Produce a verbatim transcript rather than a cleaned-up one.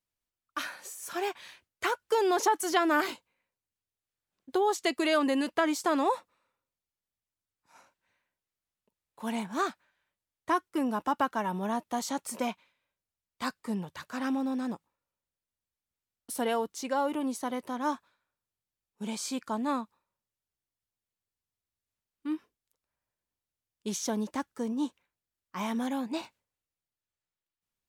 あ、それたっくんのシャツじゃない。どうしてクレヨンで塗ったりしたの？これはたっくんがパパからもらったシャツで、たっくんの宝物なの。それを違う色にされたら嬉しいかな？うん。一緒にたっくんに謝ろうね。